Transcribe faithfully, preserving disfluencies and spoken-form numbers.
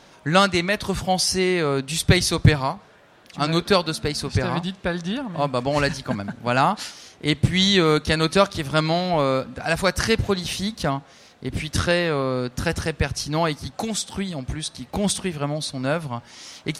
l'un des maîtres français euh, du space opéra, tu un auteur de space opéra. Je t'avais dit de pas le dire. Mais... Oh bah bon, on l'a dit quand même. Voilà. Et puis euh, qui est un auteur qui est vraiment euh, à la fois très prolifique hein, et puis très euh, très très pertinent et qui construit en plus, qui construit vraiment son œuvre et qui